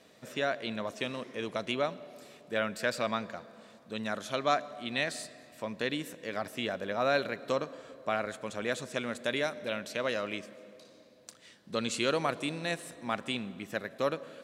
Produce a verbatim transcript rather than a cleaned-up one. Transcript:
e Innovación Educativa de la Universidad de Salamanca, doña Rosalba Inés Fonteriz e García, delegada del Rector para la Responsabilidad Social Universitaria de la Universidad de Valladolid, don Isidoro Martínez Martín, vicerrector